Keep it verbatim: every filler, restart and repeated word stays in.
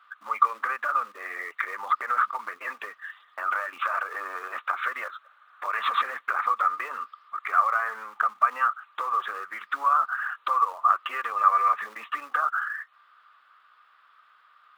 muy concreta donde creemos que no es conveniente en realizar eh, estas ferias. Por eso se desplazó también, porque ahora en campaña todo se desvirtúa, todo adquiere una valoración distinta.